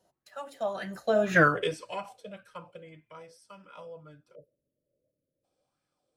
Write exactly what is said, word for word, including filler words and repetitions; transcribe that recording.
Total enclosure is often accompanied by some element of